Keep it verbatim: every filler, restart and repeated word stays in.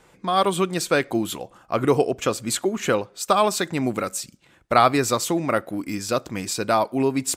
Má rozhodně své kouzlo a kdo ho občas vyzkoušel, stále se k němu vrací. Právě za soumraku i za tmy se dá ulovit